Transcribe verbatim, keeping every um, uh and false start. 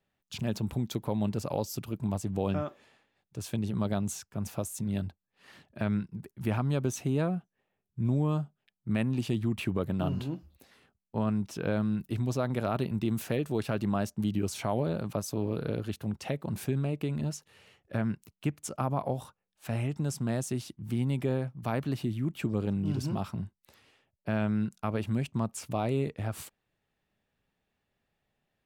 schnell zum Punkt zu kommen und das auszudrücken, was sie wollen. Ja. Das finde ich immer ganz, ganz faszinierend. Ähm, wir haben ja bisher nur männliche YouTuber genannt. Mhm. Und ähm, ich muss sagen, gerade in dem Feld, wo ich halt die meisten Videos schaue, was so äh, Richtung Tech und Filmmaking ist, ähm, gibt es aber auch verhältnismäßig wenige weibliche YouTuberinnen, die mhm. das machen. Ähm, aber ich möchte mal zwei hervorheben.